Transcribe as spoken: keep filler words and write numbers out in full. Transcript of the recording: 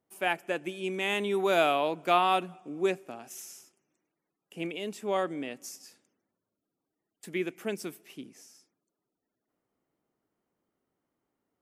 fact that the Emmanuel, God with us, came into our midst to be the Prince of Peace.